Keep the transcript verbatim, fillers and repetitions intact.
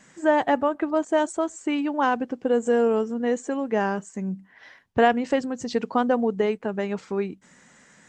Pois é, é bom que você associe um hábito prazeroso nesse lugar, assim. Para mim fez muito sentido. Quando eu mudei também, eu fui.